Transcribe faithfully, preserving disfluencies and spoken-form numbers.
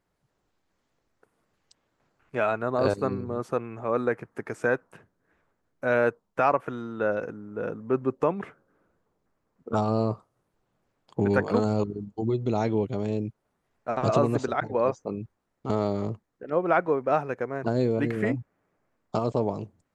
يعني انا اصلا آه، مثلا هقول لك افتكاسات. أه تعرف ال... ال... البيض بالتمر؟ اه بتاكله؟ وانا وبيت بالعجوة كمان. آه، يعتبر قصدي نفس الحاجة بالعجوه اه. اصلا. اه. يعني هو بالعجوه بيبقى احلى كمان. ايوه ليك ايوه. فيه؟ اه طبعا.